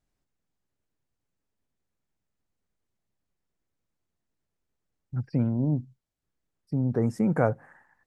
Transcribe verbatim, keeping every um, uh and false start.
Sim, sim, tem sim, cara.